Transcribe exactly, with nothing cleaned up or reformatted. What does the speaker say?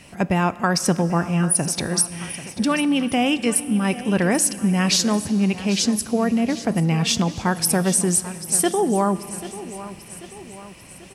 about our Civil War ancestors. Joining me today is Mike Litterist, National Communications Coordinator for the National Park Service's Civil War